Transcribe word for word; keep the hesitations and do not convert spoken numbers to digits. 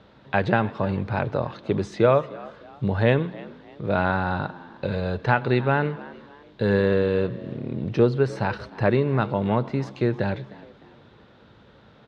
عجم خواهیم پرداخت که بسیار مهم و تقریباً جزو سخت‌ترین مقاماتی است که در